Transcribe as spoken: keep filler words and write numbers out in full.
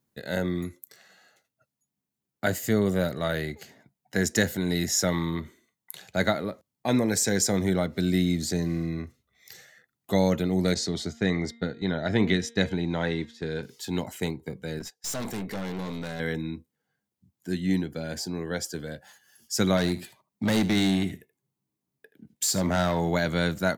Um, I feel that like there's definitely some like I like, I'm not necessarily someone who like believes in God and all those sorts of things, but you know, I think it's definitely naive to to not think that there's something going on there in the universe and all the rest of it. So like maybe somehow or whatever that